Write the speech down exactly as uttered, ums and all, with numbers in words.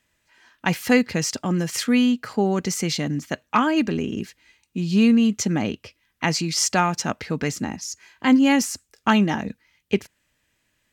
I focused on the three core decisions that I believe you need to make as you start up your business. And yes, I know, it